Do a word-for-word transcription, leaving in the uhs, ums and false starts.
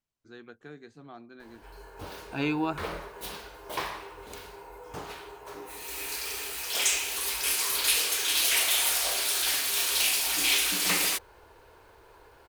زي بكال جسامة عندنا كده. ايوه